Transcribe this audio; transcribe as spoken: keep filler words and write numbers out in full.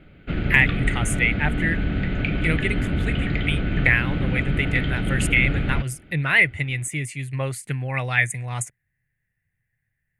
at Utah State after, you know, getting completely beaten down the way that they did in that first game. And that was, in my opinion, C S U's most demoralizing loss